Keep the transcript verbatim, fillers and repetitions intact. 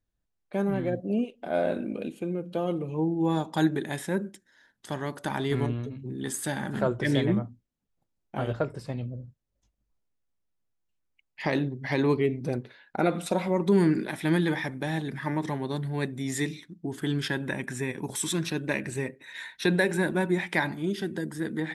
كان امم. عجبني آه، الفيلم بتاعه اللي هو قلب الأسد. اتفرجت عليه برضه امم. لسه من دخلت كام يوم. سينما. انا أيوة. دخلت سينما. حلو، حلو جدا. أنا بصراحة برضه من الأفلام اللي بحبها لمحمد رمضان هو الديزل وفيلم شد أجزاء، وخصوصا شد أجزاء. شد أجزاء بقى بيحكي عن إيه؟ شد أجزاء